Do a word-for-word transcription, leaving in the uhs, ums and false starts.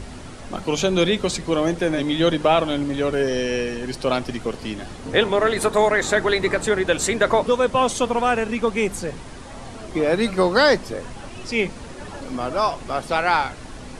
Ma conoscendo Enrico sicuramente nei migliori bar o nei migliori ristoranti di Cortina. Il moralizzatore segue le indicazioni del sindaco. Dove posso trovare Enrico Ghezze? Enrico Ghezze? Sì. Ma no, ma sarà